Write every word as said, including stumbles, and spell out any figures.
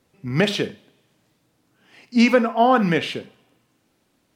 mission, even on mission.